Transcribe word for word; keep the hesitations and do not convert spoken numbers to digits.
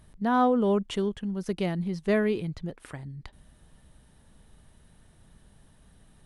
Now Lord Chiltern was again his very intimate friend.